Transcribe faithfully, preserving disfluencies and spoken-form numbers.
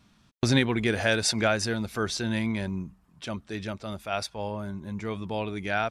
Wasn't able to get ahead of some guys there in the first inning, and jumped. They jumped on the fastball and, and drove the ball to the gap.